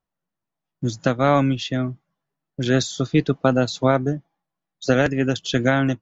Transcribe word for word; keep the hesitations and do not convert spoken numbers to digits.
"Zdawało mi się, że z sufitu pada słaby, zaledwie dostrzegalny